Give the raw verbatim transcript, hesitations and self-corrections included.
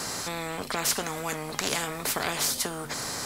um, class ko ng one p m for us to